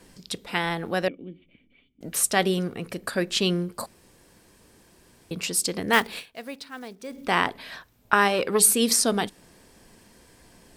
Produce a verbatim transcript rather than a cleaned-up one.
Japan, whether it was studying like a coaching, interested in that. Every time I did that, I received so much